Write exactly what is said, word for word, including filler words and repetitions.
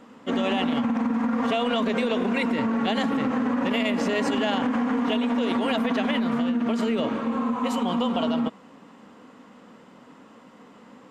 Todo el año. Ya un objetivo lo cumpliste, ganaste. Tenés eso ya, ya listo y con una fecha menos. Por eso digo, es un montón para tan poco.